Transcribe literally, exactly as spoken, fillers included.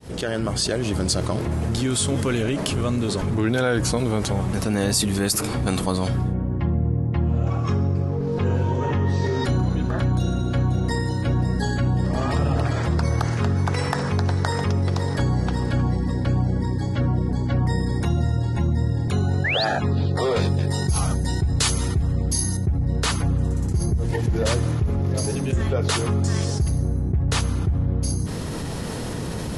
Karian Martial, j'ai vingt-cinq ans. Guiosson Paul-Éric, vingt-deux ans. Brunel Alexandre, vingt ans. Nathanaël Sylvestre, vingt-trois ans. Félicitations.